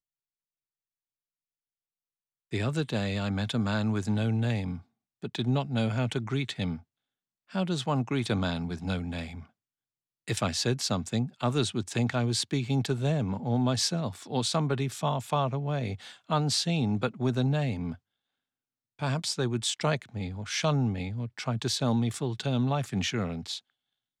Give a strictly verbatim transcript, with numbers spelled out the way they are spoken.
The other day I met a man with no name, but did not know how to greet him. How does one greet a man with no name? If I said something, others would think I was speaking to them or myself or somebody far, far away, unseen but with a name. Perhaps they would strike me or shun me or try to sell me full-term life insurance.